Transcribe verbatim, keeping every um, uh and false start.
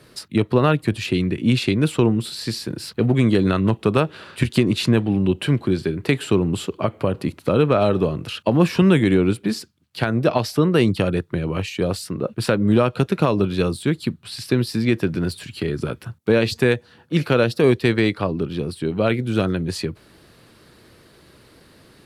Yapılan her kötü şeyin de iyi şeyin de sorumlusu sizsiniz. Ve bugün gelinen noktada Türkiye'nin içinde bulunduğu tüm krizlerin tek sorumlusu AK Parti iktidarı ve Erdoğan'dır. Ama şunu da görüyoruz biz. Kendi aslını da inkar etmeye başlıyor aslında. Mesela mülakatı kaldıracağız diyor ki bu sistemi siz getirdiniz Türkiye'ye zaten. Veya işte ilk araçta ÖTV'yi kaldıracağız diyor. Vergi düzenlemesi yapıyor.